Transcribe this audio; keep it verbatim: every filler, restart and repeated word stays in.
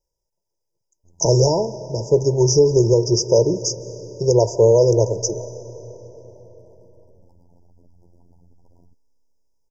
Allà va fer dibuixos de llocs històrics i de la flora de la regió.